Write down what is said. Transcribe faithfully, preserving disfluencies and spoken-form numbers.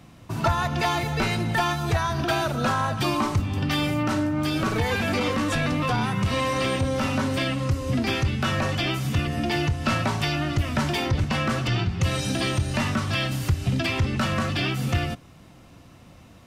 Bagai bintang yang berlagu, reggae cintaku.